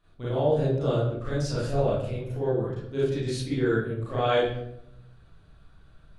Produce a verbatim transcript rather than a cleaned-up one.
When all had done, the Prince Hafela came forward, lifted his spear, and cried,